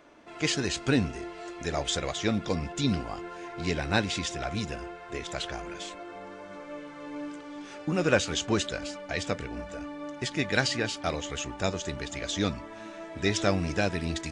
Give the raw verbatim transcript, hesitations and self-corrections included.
¿Qué se desprende de la observación continua y el análisis de la vida de estas cabras? Una de las respuestas a esta pregunta es que gracias a los resultados de investigación de esta unidad del Instituto